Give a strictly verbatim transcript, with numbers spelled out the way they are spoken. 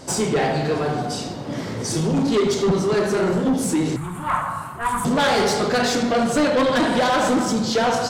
себя не говорить. Звуки, что называется, рвутся из него. Он знает, что как шимпанзе он обязан сейчас